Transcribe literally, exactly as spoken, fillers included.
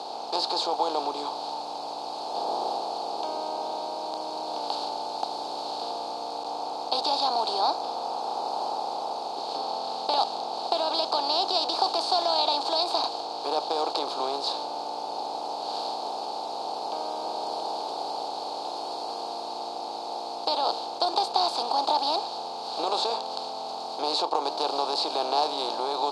Es que su abuelo murió. ¿Ella ya murió? Pero, pero hablé con ella y dijo que solo era influenza. Era peor que influenza. Pero, ¿dónde está? ¿Se encuentra bien? No lo sé. Me hizo prometer no decirle a nadie y luego